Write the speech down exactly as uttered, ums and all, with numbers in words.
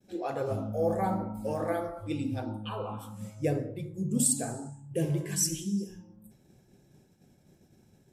itu adalah orang-orang pilihan Allah yang dikuduskan dan dikasihinya.